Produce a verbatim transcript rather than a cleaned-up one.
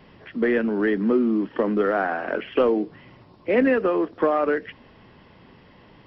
being removed from their eyes. So any of those products